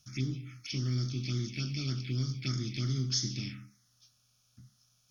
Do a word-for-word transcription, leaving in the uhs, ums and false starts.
sobre la totalitat de l'actual territori occità.